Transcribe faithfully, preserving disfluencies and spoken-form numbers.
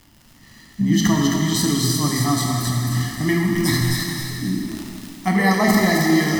And you just called it, you just said it was a slutty housewife. I mean, I mean, I like the idea